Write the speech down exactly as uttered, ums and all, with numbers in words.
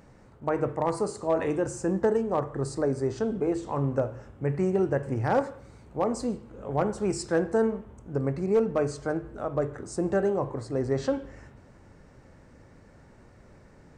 by the process called either sintering or crystallization based on the material that we have. Once we once we strengthen the material by strength uh, by sintering or crystallization,